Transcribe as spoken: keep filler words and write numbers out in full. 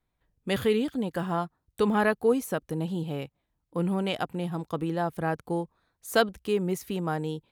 مخیریق نے کہا تمہارا کوئی ثبت نہیں ہے انہوں نے اپنے ہم قبیلہ افراد کو ثبت کے مضفی معنی